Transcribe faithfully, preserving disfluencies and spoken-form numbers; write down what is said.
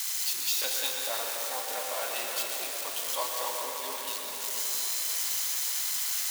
Está sentado contra a parede enquanto toca um violino.